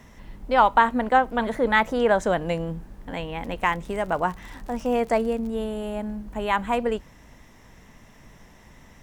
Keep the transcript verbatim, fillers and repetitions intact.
เดี๋ยวปะมันก็มันก็คือหน้าที่เราส่วนหนึ่งอะไรเงี้ยในการที่จะแบบว่าโอเคใจเย็นๆพยายามให้บริ